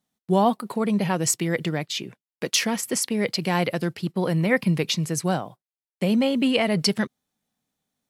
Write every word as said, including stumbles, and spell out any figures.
Walk according to how the Spirit directs you, but trust the Spirit to guide other people in their convictions as well. They may be at a different